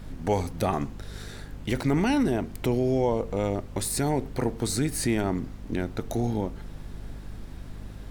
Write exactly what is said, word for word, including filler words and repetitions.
Богдан. Як на мене, то ось ця от пропозиція такого